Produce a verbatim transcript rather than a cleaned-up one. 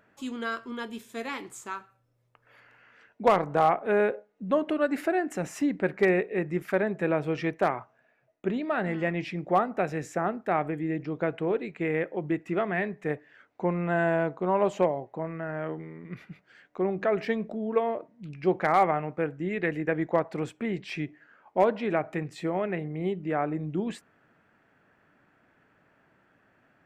Una, una differenza? Guarda, eh, noto una differenza sì perché è differente la società. Prima, negli Mm, anni cinquanta sessanta, avevi dei giocatori che obiettivamente con, eh, con- non lo so, con, eh, un con un calcio in culo giocavano per dire, gli davi quattro spicci. Oggi l'attenzione, i media, l'industria